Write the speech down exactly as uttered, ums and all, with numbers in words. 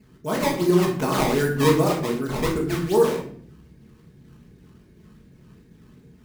Why can't we all die or give up and return to the world?